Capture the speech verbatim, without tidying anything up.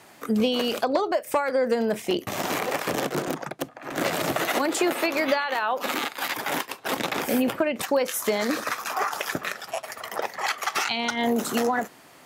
the a little bit farther than the feet. Once you figure that out, then you put a twist in, and you want to